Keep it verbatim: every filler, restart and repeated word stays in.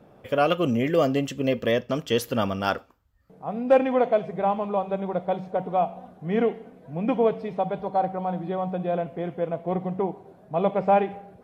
ఎకరాలకు నీళ్లు అందించుకునే ప్రయత్నం చేస్తున్నామన్నారు. అందరినీ కూడా కలిసి గ్రామంలో అందరినీ కూడా కలిసి కట్టుగా మీరు ముందుకు వచ్చి సభ్యత్వ కార్యక్రమాన్ని విజయవంతం చేయాలని పేరు పేరున కోరుకుంటూ మళ్ళొకసారి